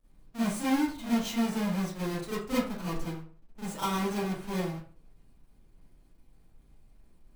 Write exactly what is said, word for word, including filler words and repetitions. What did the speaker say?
He seemed to be choosing his words with difficulty, his eyes on the floor.